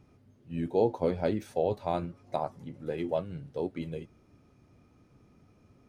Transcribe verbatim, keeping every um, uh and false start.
如果佢喺火炭達業里搵唔到便利